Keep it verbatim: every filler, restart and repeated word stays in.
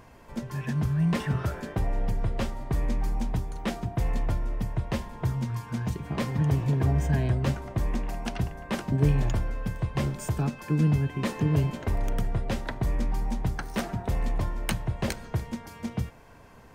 Beneran muncul. Oh my gosh, if I open it, he knows I am there. He'll stop doing what he's doing.